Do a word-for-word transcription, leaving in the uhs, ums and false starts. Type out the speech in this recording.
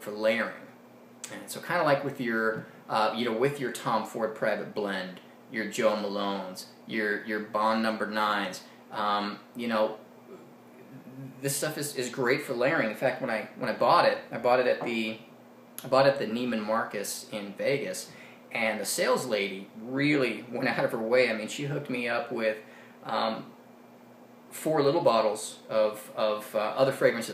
for layering. And so kind of like with your, uh, you know, with your Tom Ford Private Blend, your Joe Malones, your your Bond number nines, um, you know, this stuff is, is great for layering. In fact, when I when I bought it, I bought it at the I bought it at the Neiman Marcus in Vegas, and the sales lady really went out of her way. I mean, she hooked me up with um, four little bottles of of uh, other fragrances